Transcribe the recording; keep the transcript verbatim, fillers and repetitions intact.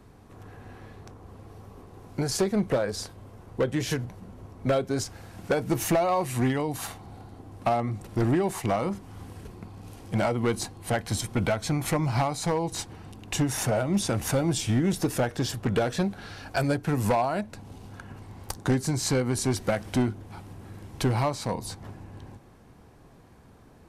In the second place, what you should notice that the flow of real, um, the real flow, in other words, factors of production from households to firms, and firms use the factors of production and they provide goods and services back to, to households.